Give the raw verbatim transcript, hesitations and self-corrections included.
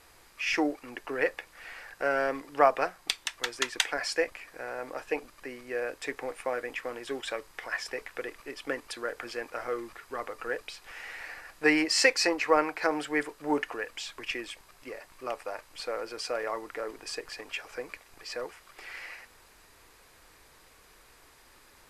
shortened grip, um, rubber, whereas these are plastic. Um, I think the uh, two point five inch one is also plastic, but it, it's meant to represent the Hogue rubber grips. The six inch one comes with wood grips, which is, yeah, love that. So as I say, I would go with the six inch, I think, myself.